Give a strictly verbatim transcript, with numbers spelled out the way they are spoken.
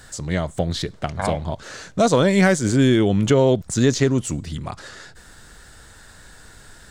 什么样的风险当中哈。那首先一开始是我们就直接切入主题嘛。